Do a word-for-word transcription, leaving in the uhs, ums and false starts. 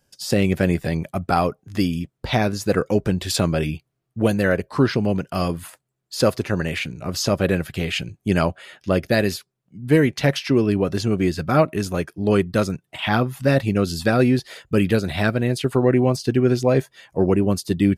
saying, if anything, about the paths that are open to somebody when they're at a crucial moment of self-determination, of self-identification. You know, like that is very textually what this movie is about, is like Lloyd doesn't have that. He knows his values, but he doesn't have an answer for what he wants to do with his life or what he wants to do